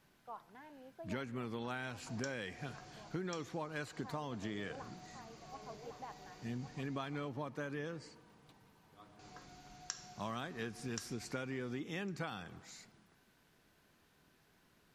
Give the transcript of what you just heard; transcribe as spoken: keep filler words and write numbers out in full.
Judgment of the last day. Who knows what eschatology is? Anybody know what that is? All right, it's it's the study of the end times.